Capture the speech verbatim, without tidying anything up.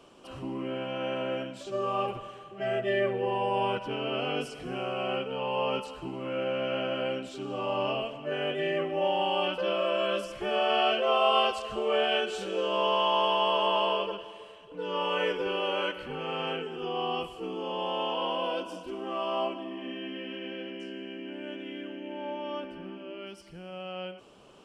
Quench love, many waters cannot quench love, many waters cannot quench love, neither can the floods drown it. Many waters can